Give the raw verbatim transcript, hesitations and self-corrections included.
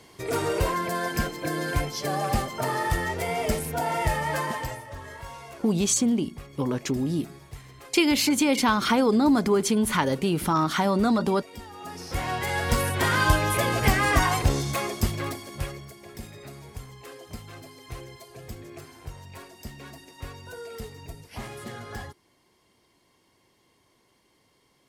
顾一心里有了主意，这个世界上还有那么多精彩的地方，还有那么多。